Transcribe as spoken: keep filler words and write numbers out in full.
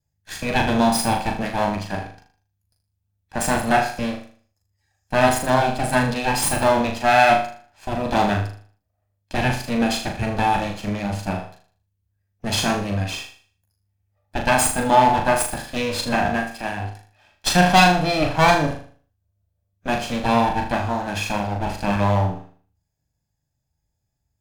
خیره به ما ساکت نگاه میکرد. پس از لختی در اثنایی که زنجیرش صدا میکرد فرود آمد. گرفتیمش به پنداری که میافتاد. نشاندیمش. به دست ما و دست خویش لعنت کرد. چه خواندی هان؟ مکیدا به دهانش را گفت آرام.